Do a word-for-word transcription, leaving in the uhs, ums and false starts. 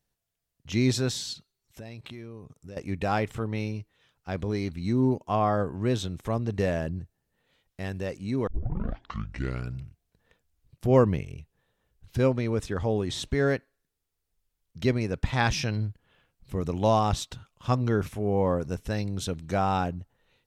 Jesus, thank you that you died for me. I believe you are risen from the dead and that you are back again for me. Fill me with your Holy Spirit. Give me the passion for the lost, hunger for the things of God,